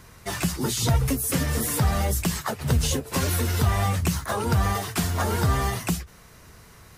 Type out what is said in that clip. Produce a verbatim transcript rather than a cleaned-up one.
Wish I could synthesize a picture perfect life. Oh, I, oh, I.